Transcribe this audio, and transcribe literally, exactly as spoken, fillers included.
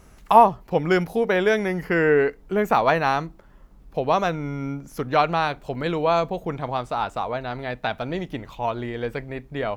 อ๋อผมลืมพูดไปเรื่องนึงคือเรื่องสระว่ายน้ำผมว่ามันสุดยอดมากผมไม่รู้ว่าพวกคุณทำความสะอาดสระว่ายน้ำไงแต่มันไม่มีกลิ่นคลอรีนเลยสักนิดเดียว